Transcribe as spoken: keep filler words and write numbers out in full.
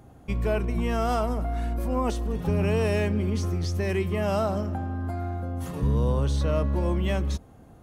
Η καρδιά, φως που τρέμει στη στεριά, φως από μια